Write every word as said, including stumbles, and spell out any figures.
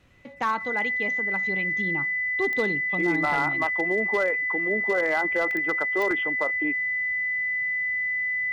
la richiesta della Fiorentina, tutto lì fondamentalmente. Sì, ma, ma comunque, comunque anche altri giocatori sono partiti